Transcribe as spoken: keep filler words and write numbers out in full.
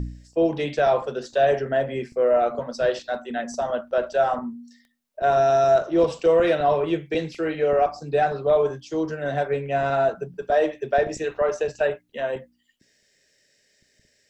full detail for the stage or maybe for a conversation at the Innate Summit. But um, uh, your story, and oh, you've been through your ups and downs as well with the children and having uh, the, the baby, the babysitter process take, you know,